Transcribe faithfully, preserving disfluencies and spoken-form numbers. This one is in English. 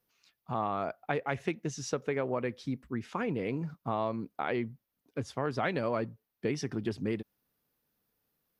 uh, I, I think this is something I want to keep refining. Um, I, as far as I know, I basically just made